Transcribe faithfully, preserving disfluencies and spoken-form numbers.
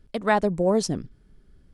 It rather bores him.